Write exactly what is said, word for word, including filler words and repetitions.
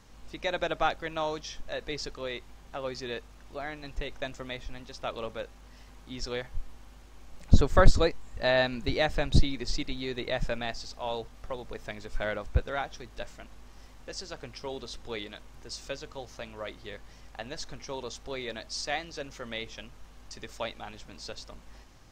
If you get a bit of background knowledge, it basically allows you to learn and take the information in just that little bit easier. So firstly, um, the F M C, the C D U, the F M S is all probably things you've heard of, but they're actually different. This is a control display unit, this physical thing right here, and this control display unit sends information to the flight management system.